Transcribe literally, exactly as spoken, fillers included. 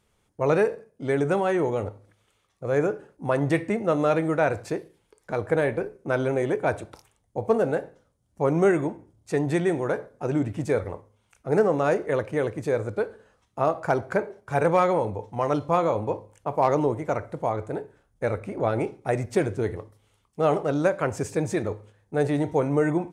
വളരെ ലളിതമായ യോഗമാണ്. അതായത് മഞ്ചട്ടിയും നന്നാറിയും കൂടെ അരച്ച് കൽക്കനായിട്ട് നല്ലെണ്ണയിൽ കാച്ചും. ഒപ്പം തന്നെ പൊന്മെഴുകും ചെഞ്ചല്ലിയും കൂടെ അതിൽ ഉരുക്കി ചേർക്കണം. അങ്ങനെ നന്നായി ഇളക്കി ഇളക്കി ചേർത്തിട്ട് ആ കൽക്കൻ കരഭാഗമാകുമ്പോൾ മണൽഭാഗമാകുമ്പോൾ ആ പാകം നോക്കി കറക്റ്റ് പാകത്തിന് ഇറക്കി വാങ്ങി അരിച്ചെടുത്ത് വെക്കണം. അതാണ് നല്ല കൺസിസ്റ്റൻസി ഉണ്ടാവും. എന്താ വെച്ച് കഴിഞ്ഞാൽ പൊന്മെഴുകും